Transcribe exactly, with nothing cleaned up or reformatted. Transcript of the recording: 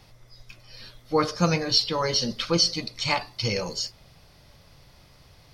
Forthcoming are stories in Twisted Cat Tales.